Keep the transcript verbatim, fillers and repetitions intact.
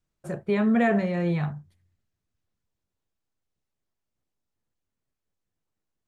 Septiembre al mediodía.